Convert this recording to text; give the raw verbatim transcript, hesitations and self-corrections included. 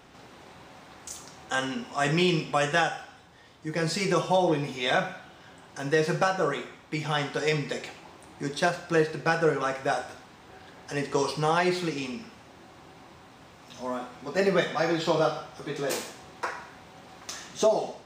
And I mean by that, you can see the hole in here, and there's a battery behind the M TEC. You just place the battery like that, and it goes nicely in. Alright, but anyway, I will show that a bit later. So,